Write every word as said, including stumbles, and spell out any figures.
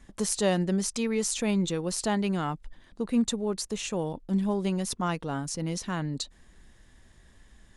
At the stern, the mysterious stranger was standing up, looking towards the shore and holding a spyglass in his hand.